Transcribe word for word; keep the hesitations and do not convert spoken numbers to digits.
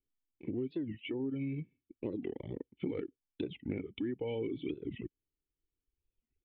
Was it Jordan? I feel like that's man the three ball is.